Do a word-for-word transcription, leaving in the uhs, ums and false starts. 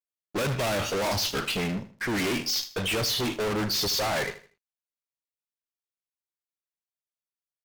led by a philosopher king, creates a justly ordered society.